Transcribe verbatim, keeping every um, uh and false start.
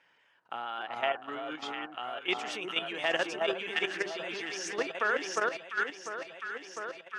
Uh, had Rouge. Uh, interesting thing you had. Interesting thing you had. Sleepers.